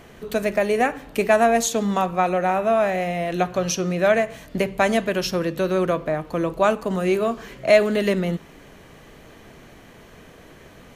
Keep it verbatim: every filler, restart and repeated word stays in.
Productos de calidad que cada vez son más valorados eh, los consumidores de España, pero sobre todo europeos, con lo cual, como digo, es un elemento